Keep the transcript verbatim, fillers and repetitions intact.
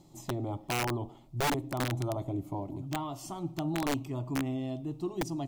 insieme a Paolo direttamente dalla California, da Santa Monica, come ha detto lui. Insomma,